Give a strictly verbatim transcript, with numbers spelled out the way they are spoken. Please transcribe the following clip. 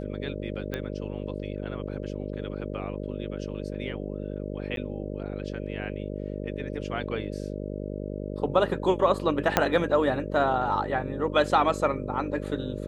في المجال بيبقى دايمًا شغلهم بطيء، أنا ما باحبش أكون كده، باحب على طول يبقى شغلي سريع و وحلو علشان يعني الدنيا تمشي معايا كويس. خد بالك الكورة أصلا بتحرق جامد قوي، يعني أنت ع- يعني ربع ساعة مثلا عندك في ال-